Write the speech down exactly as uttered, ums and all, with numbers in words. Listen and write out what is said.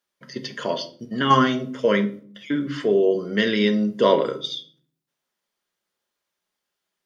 to cost nine point two four million dollars.